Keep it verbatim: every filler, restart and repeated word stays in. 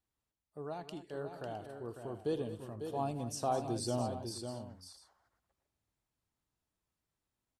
Iraqi aircraft were forbidden from flying inside the zones.